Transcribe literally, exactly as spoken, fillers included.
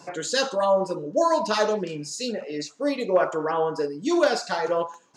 after Seth Rollins, and the world title means Cena is free to go after Rollins and the U S title.